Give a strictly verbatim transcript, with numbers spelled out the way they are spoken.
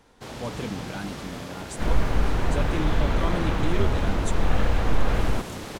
potrebno braniti novinarstvo, zatim o promjeni prirode radijskog programa,